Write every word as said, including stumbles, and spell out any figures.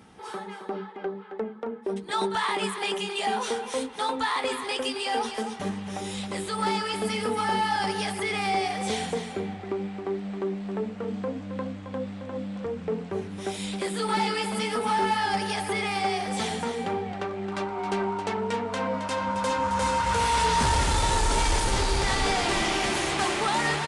Nobody's making you, nobody's making you. It's the way we see the world, yes it is. It's the way we see the world, yes it is.